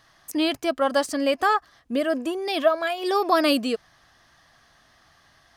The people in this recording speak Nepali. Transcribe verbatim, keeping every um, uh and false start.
नृत्य प्रदर्शनले त मेरो दिन नै रमाइलो बनाइदियो।